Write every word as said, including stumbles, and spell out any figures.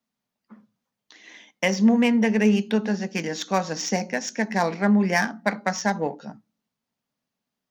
És moment d'agrair totes aquelles coses seques que cal remullar per passar boca.